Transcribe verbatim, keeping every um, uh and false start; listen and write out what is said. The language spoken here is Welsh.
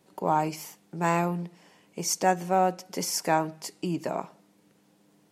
gwaith mewn eisteddfod disgownt iddo.